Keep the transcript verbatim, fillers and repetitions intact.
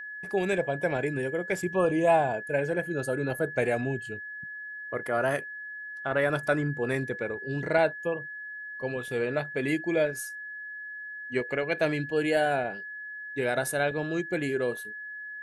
Es como un elefante marino. Yo creo que sí podría traerse el espinosaurio y no afectaría mucho, porque ahora, ahora ya no es tan imponente, pero un raptor, como se ve en las películas, yo creo que también podría llegar a ser algo muy peligroso.